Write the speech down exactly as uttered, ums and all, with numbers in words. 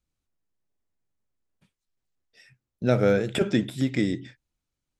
なんか、ちょっと一時期、